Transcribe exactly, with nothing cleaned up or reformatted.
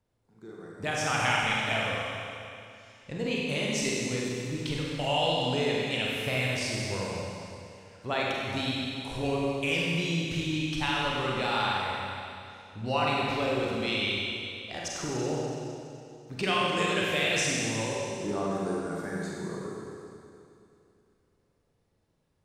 I'm good right now. That's not happening ever. And then he ends it with, we can all live in a fantasy world. Like the, quote, M V P caliber guy wanting to play with me. That's cool. We can all live in a fantasy world. We all live in a fantasy world.